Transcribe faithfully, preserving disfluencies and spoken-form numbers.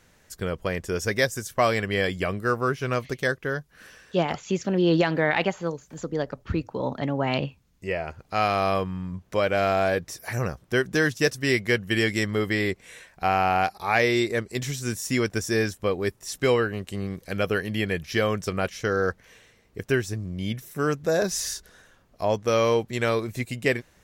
it's going to play into this. I guess it's probably going to be a younger version of the character. Yes, he's going to be a younger. I guess this will be like a prequel in a way. Yeah, um, but uh, I don't know. There, there's yet to be a good video game movie. Uh, I am interested to see what this is, but with Spielberg making another Indiana Jones, I'm not sure if there's a need for this. Although, you know, if you could get